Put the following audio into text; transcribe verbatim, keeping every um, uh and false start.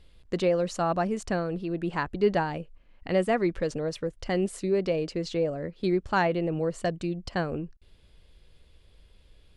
The jailer saw by his tone he would be happy to die, and as every prisoner was worth ten sous a day to his jailer, he replied in a more subdued tone,